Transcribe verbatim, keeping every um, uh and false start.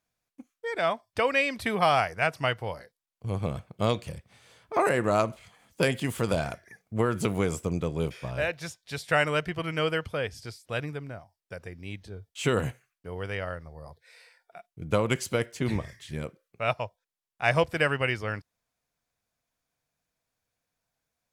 you know, don't aim too high. That's my point. Uh-huh. Okay. All right, Rob. Thank you for that. Words of wisdom to live by. Uh, just just trying to let people to know their place. Just letting them know that they need to sure know where they are in the world. Uh, Don't expect too much. Yep. Well, I hope that everybody's learned